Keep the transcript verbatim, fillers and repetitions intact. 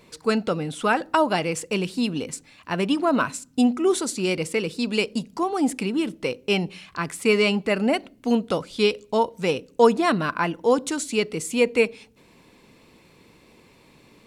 Descuento mensual a hogares elegibles. Averigua más, incluso si eres elegible, y cómo inscribirte en accede a internet punto gov o llama al ocho siete siete